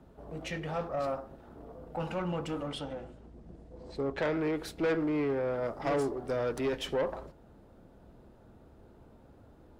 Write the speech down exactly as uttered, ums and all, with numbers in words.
It should have a control module also here. So can you explain me uh, how yes. the D H work?